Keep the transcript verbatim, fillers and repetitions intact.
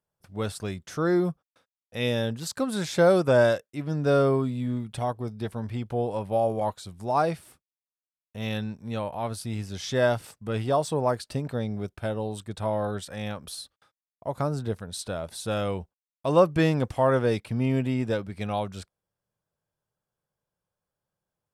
Wesley True. And just comes to show that even though you talk with different people of all walks of life, and, you know, obviously he's a chef, but he also likes tinkering with pedals, guitars, amps, all kinds of different stuff. So I love being a part of a community that we can all just